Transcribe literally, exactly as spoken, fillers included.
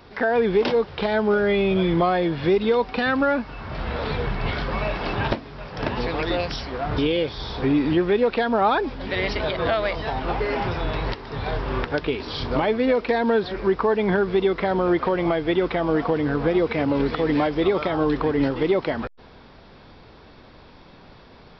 Carly video cameraing my video camera. Yes. Your video camera on? Oh wait. Okay. My video camera's recording her video camera, recording my video camera, recording her video camera, recording my video camera, recording her video camera.